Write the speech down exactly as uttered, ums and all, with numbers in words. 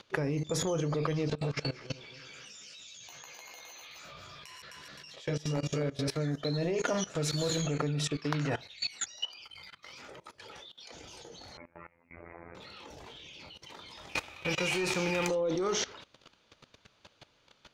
И посмотрим, как они это будут. Сейчас мы отправимся с вами к канарейкам, посмотрим, как они все это едят. Это здесь у меня молодежь.